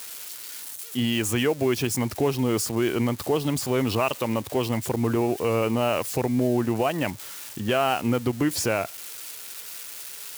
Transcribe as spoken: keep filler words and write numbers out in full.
І зайобуючись над кожною над кожним своїм жартом, над кожним формулю... формулюванням, я не добився